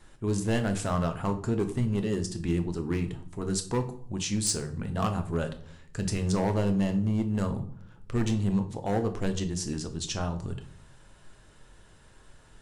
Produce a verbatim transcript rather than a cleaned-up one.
It was then I found out how good a thing it is to be able to read, for this book, which you, sir, may not have read, contains all that a man need know, purging him of all the prejudices of his childhood.